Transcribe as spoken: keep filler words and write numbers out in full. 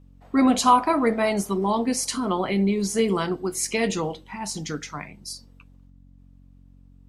Rumitaka remains the longest tunnel in New Zealand with scheduled passenger trains.